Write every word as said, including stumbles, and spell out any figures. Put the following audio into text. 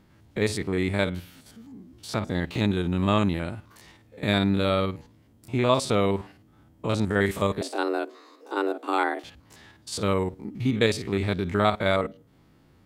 basically had something akin to pneumonia. And uh, he also wasn't very focused on the, on the part. So he basically had to drop out